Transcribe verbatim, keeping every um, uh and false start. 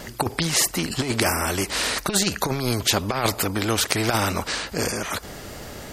copisti legali. Così comincia Bartoli lo scrivano, eh,